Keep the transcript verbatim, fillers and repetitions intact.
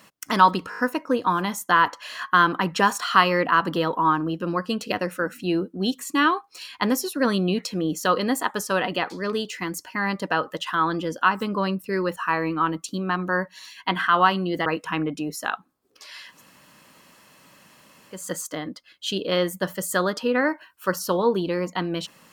And I'll be perfectly honest that um, I just hired Abigail on. We've been working together for a few weeks now, and this is really new to me. So in this episode, I get really transparent about the challenges I've been going through with hiring on a team member and how I knew the right time to do so. Assistant. She is the facilitator for Soul Leaders and Mission